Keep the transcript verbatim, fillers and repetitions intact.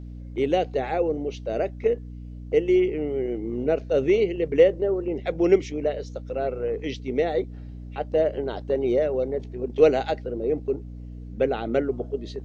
الى تعاون مشترك اللي نرتضيه لبلادنا واللي نحبوا نمشوا الى استقرار اجتماعي حتى نعتني ونتولها اكثر ما يمكن بالعمل وبقدس